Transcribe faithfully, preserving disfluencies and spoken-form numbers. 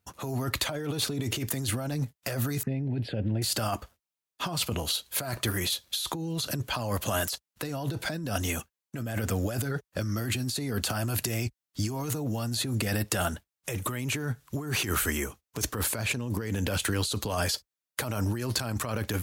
who work tirelessly to keep things running, everything would suddenly stop. Hospitals, factories, schools, and power plants, they all depend on you. No matter the weather, emergency, or time of day, you're the ones who get it done. At Grainger, we're here for you with professional-grade industrial supplies. Count on real-time product